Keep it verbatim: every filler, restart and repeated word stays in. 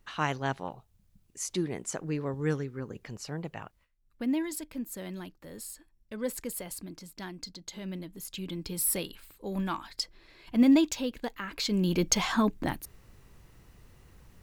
high-level students that we were really, really concerned about. When there is a concern like this, a risk assessment is done to determine if the student is safe or not, and then they take the action needed to help that